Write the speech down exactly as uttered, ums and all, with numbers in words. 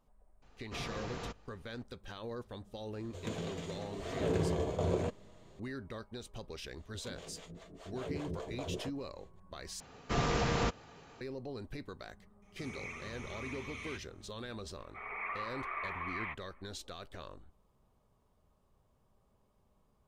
Can Charlotte prevent the power from falling into the wrong hands? Weird Darkness Publishing presents Working for H two O by available in paperback, Kindle, and audiobook versions on Amazon and at Weird Darkness dot com.